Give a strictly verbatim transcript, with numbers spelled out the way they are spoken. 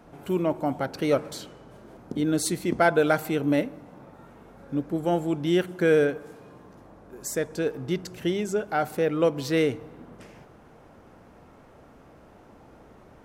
tous nos compatriotes. Il ne suffit pas de l'affirmer. Nous pouvons vous dire que cette dite crise a fait l'objet